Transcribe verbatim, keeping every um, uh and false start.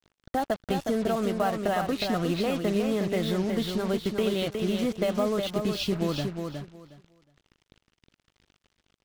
При синдроме Баркера обычного является элементом желудочного эпителия слизистой оболочки пищевода.